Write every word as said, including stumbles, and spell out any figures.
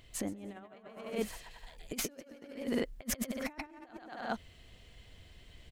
And, you know, it's, it's, it's, it's, it's